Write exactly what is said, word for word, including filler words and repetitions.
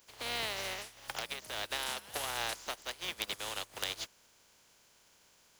Okay, sawa. Na kwa sasa hivi nimeona kuna